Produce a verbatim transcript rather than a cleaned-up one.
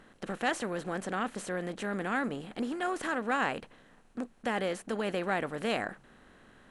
The professor was once an officer in the German army, and he knows how to ride. That is, the way they ride over there.